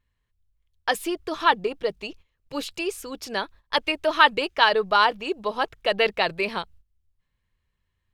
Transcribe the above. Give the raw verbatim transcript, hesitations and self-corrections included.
ਅਸੀਂ ਤੁਹਾਡੇ ਪ੍ਰਤੀ ਪੁਸ਼ਟੀ ਸੂਚਨਾ ਅਤੇ ਤੁਹਾਡੇ ਕਾਰੋਬਾਰ ਦੀ ਬਹੁਤ ਕਦਰ ਕਰਦੇ ਹਾਂ।